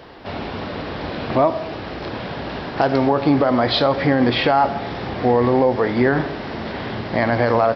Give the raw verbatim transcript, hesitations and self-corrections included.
Well, I've been working by myself here in the shop for a little over a year, and I've had a lot of